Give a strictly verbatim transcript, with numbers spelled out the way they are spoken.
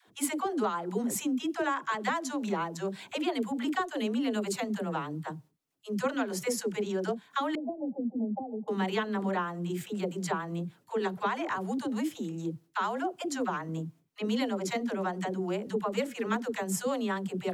Il secondo album si intitola Adagio Biagio e viene pubblicato nel millenovecentonovanta. Intorno allo stesso periodo ha un legame sentimentale con Marianna Morandi, figlia di Gianni, con la quale ha avuto due figli, Paolo e Giovanni. Nel millenovecentonovantadue, dopo aver firmato canzoni anche per